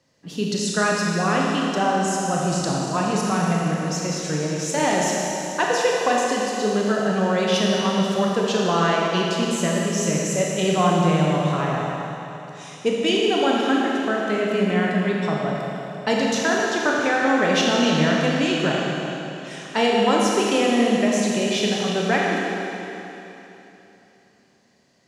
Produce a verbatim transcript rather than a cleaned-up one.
He describes why he does what he's done, why he's gone ahead and written his history. And he says, I was requested to deliver an oration on the fourth of July, eighteen seventy-six, at Avondale, Ohio. It being the one hundredth birthday of the American Republic, I determined to prepare an oration on the American Negro. I at once began an investigation of the record